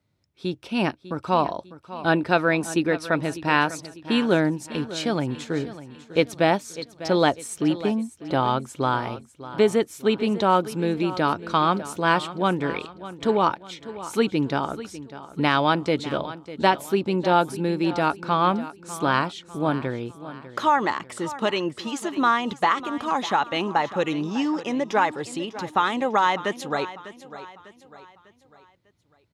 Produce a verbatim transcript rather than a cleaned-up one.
He can't recall. Uncovering secrets from his past, he learns a chilling truth. It's best to let sleeping dogs lie. Visit sleeping dogs movie dot com slash Wondery to watch Sleeping Dogs, now on digital. That's sleeping dogs movie dot com slash Wondery. CarMax is putting peace of mind back in car shopping by putting you in the driver's seat to find a ride that's right.